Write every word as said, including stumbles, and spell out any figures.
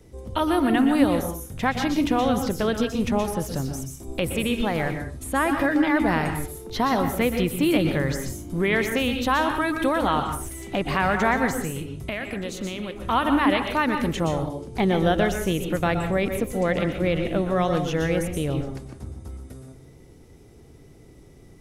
Aluminum wheels, traction control and stability control systems, a C D player, side curtain airbags, child safety seat anchors, rear seat child-proof door locks, a power driver's seat, air conditioning with automatic climate control, and the leather seats provide great support and create an overall luxurious feel.